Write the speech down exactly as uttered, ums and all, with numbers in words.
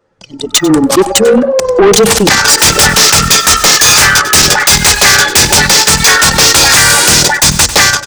can determine victory or defeat.